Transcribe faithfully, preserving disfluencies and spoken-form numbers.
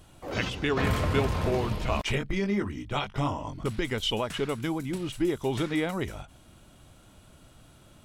Experience Built Ford Tough. Champion Erie dot com. The biggest selection of new and used vehicles in the area.